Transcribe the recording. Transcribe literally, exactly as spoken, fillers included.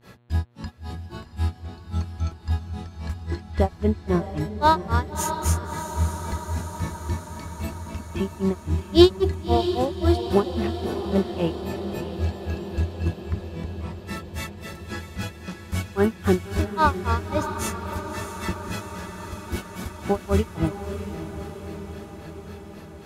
Seven nine. Eight nine. Equals one hundred eight. One hundred. Forty-one.